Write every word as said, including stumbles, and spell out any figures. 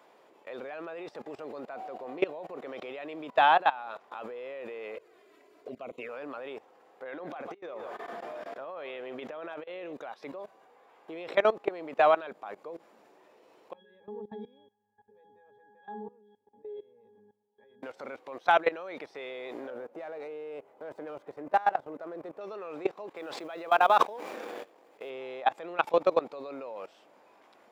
el Real Madrid se puso en contacto conmigo porque me querían invitar a, a ver eh, un partido del Madrid, pero no un partido, ¿no? Y me invitaban a ver un clásico y me dijeron que me invitaban al palco. Cuando llegamos allí, nos enteramos de nuestro responsable, ¿no? El que se, nos decía que nos teníamos que sentar, absolutamente todo, nos dijo que nos iba a llevar abajo eh, a hacer una foto con todos los